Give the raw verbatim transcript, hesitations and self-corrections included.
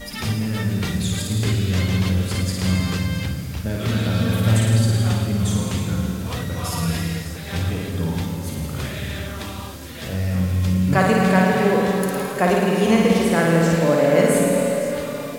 Κάτι, κάτι, που, κάτι που γίνεται και στα άλλες χώρες